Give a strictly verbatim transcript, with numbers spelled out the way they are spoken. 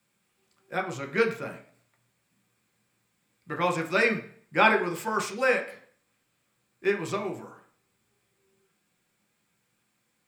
That was a good thing. Because if they got it with the first lick, it was over.